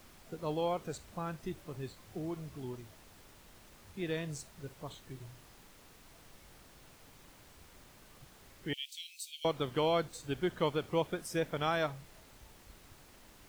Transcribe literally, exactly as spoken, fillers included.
that the Lord has planted for his own glory. Here ends the first reading. We return to the Word of God, the book of the prophet Zephaniah.